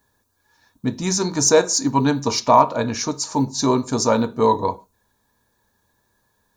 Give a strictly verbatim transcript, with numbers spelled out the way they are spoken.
Mit diesem Gesetz übernimmt der Staat eine Schutzfunktion für seine Bürger.